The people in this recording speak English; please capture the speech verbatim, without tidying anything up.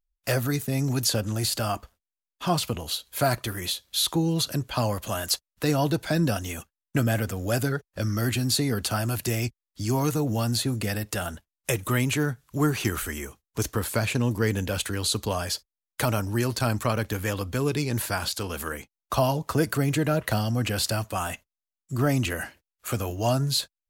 everything would suddenly stop. Hospitals, factories, schools, and power plants, they all depend on you. No matter the weather, emergency, or time of day, you're the ones who get it done. At Grainger, we're here for you with professional-grade industrial supplies. Count on real-time product availability and fast delivery. Call, click Grainger dot com, or just stop by. Grainger, for the ones